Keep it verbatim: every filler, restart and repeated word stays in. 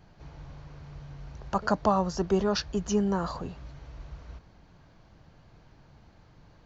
пока паузу берешь иди нахуй